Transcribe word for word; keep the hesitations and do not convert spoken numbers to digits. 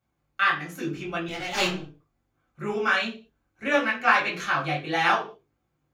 อ่านหนังสือพิมพ์วันนี้ได้เองรู้ไหมเรื่องนั้นกลายเป็นข่าวใหญ่ไปแล้ว